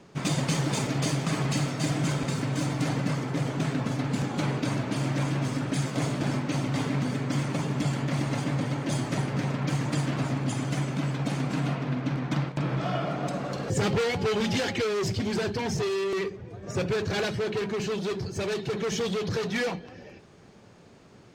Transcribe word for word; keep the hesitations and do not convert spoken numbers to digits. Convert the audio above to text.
Simplement pour vous dire que ce qui vous attend, c'est, ça peut être à la fois quelque chose de, ça va être quelque chose de très dur.